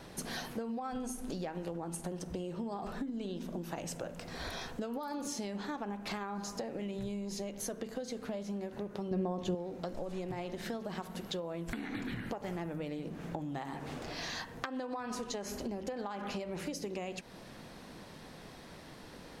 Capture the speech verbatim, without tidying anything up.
The ones, the younger ones tend to be who are who live on Facebook. The ones who have an account don't really use it, so because you're creating a group on the module, an O D M A, they feel they have to join, but they're never really on there. And the ones who just, you know, don't like it, refuse to engage,